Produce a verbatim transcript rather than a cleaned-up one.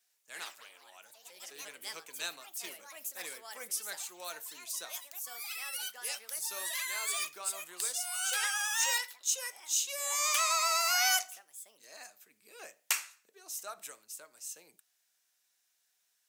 They're not bringing water, so you're going to be hooking them up too. But anyway, bring some extra water for yourself. So now that you've gone over your list, so now that you've gone over your list, check, check, check, check. Yeah, pretty good. Maybe I'll stop drumming and start my singing.